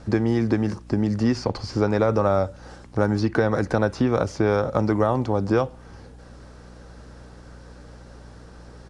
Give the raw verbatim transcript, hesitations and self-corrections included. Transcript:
deux mille, deux mille, deux mille dix, entre ces années-là, dans la, dans la musique quand même alternative, assez underground, on va dire.